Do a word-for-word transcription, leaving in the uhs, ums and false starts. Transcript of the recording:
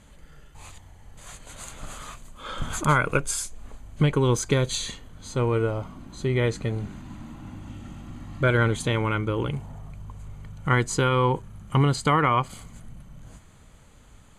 All right, let's make a little sketch so it uh, so you guys can better understand what I'm building. All right, so I'm going to start off